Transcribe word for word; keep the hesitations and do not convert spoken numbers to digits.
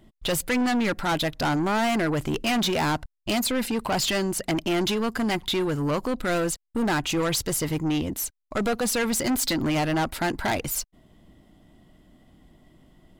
Just bring them your project online or with the Angie app, answer a few questions, and Angie will connect you with local pros who match your specific needs, or book a service instantly at an upfront price.